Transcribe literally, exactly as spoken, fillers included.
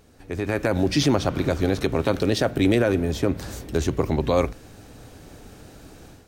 etcétera, etcétera, muchísimas aplicaciones que, por lo tanto, en esa primera dimensión del supercomputador